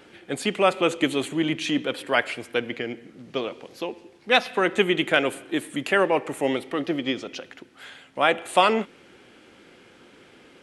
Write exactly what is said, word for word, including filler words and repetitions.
And C plus plus gives us really cheap abstractions that we can build up on. So yes, productivity kind of, if we care about performance, productivity is a check too, right? Fun.